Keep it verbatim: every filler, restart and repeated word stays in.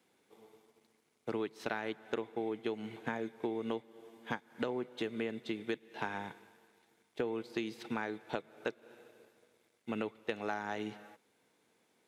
រួចស្រែកទ្រហូយំហៅគូនោះហាក់ដូចជាមានជីវិតថាចូលស៊ីស្មៅផឹកទឹកមនុស្សទាំងឡាយ